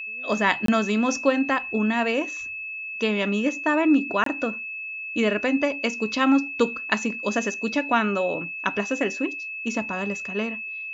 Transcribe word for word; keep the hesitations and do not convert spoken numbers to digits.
O sea, nos dimos cuenta una vez que mi amiga estaba en mi cuarto y de repente escuchamos tuc, así, o sea, se escucha cuando aplastas el switch y se apaga la escalera.